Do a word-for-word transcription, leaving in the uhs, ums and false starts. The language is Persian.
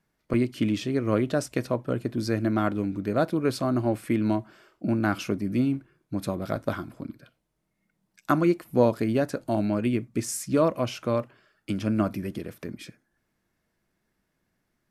با یک کلیشه رایج از کتابدار که تو ذهن مردم بوده و تو رسانه‌ها و فیلم‌ها اون نقش رو دیدیم مطابقت و همخوانی داره. اما یک واقعیت آماری بسیار آشکار اینجا نادیده گرفته میشه.